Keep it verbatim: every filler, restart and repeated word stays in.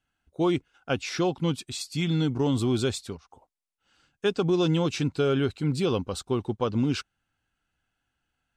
рукой отщелкнуть стильную бронзовую застежку. Это было не очень-то легким делом, поскольку подмышка